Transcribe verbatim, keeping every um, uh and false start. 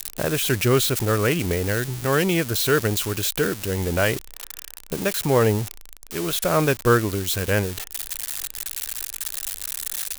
Neither Sir Joseph nor Lady Maynard, nor any of the servants were disturbed during the night, but next morning it was found that burglars had entered.